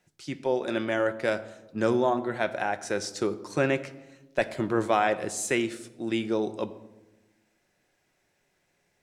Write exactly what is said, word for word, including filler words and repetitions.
People in America no longer have access to a clinic that can provide a safe, legal